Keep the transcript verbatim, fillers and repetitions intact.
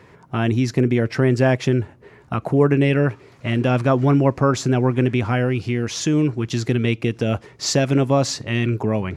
uh, and he's going to be our transaction uh, coordinator. And uh, I've got one more person that we're going to be hiring here soon, which is going to make it uh, seven of us and growing.